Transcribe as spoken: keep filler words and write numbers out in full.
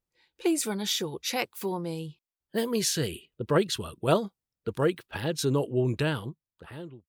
Please run a short check for me. Let me see. The brakes work well. The brake pads are not worn down. The handle...